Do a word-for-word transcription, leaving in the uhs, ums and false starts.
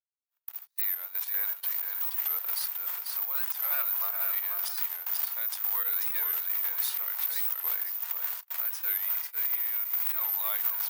You know, this editing to us. So when the timeline is, that's where the editing will start taking place. I tell you, you don't like this